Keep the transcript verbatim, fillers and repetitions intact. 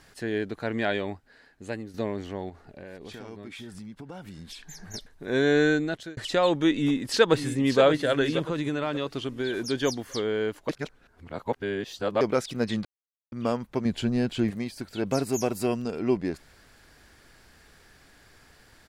je dokarmiają, zanim zdążą e, Chciałoby się z nimi pobawić. E, znaczy, chciałoby i trzeba się I z nimi bawić, ale im chodzi generalnie o to, żeby do dziobów e, wkładać. Obrazki na dzień mam w Pomięczynie, czyli w miejscu, które bardzo, bardzo lubię.